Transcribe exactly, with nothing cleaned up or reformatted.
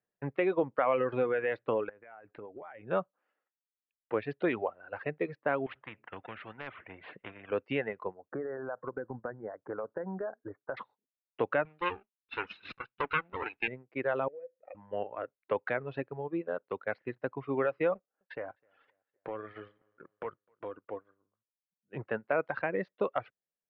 gente que compraba los D V Ds todo legal, todo guay, ¿no? Pues esto igual, a la gente que está a gustito con su Netflix y lo tiene como quiere la propia compañía que lo tenga, le estás tocando, o sea, le estás tocando porque tienen que ir a la web a, mo- a tocar no sé qué movida, tocar cierta configuración, o sea, por, por, por, por intentar atajar esto,